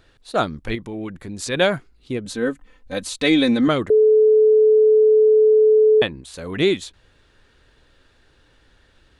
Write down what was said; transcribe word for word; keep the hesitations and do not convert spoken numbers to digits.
Some people would consider, he observed, that stealing the motor. And so it is.